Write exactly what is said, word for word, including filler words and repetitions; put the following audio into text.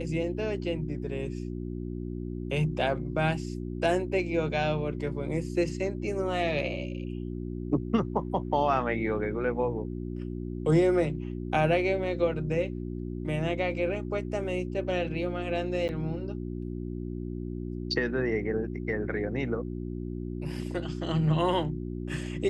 setecientos ochenta y tres. Está bastante equivocado porque fue en el sesenta y nueve. No, me equivoqué, cule poco. Óyeme, ahora que me acordé, ven acá, ¿qué respuesta me diste para el río más grande del mundo? Yo te dije que el, que el río Nilo. No, no.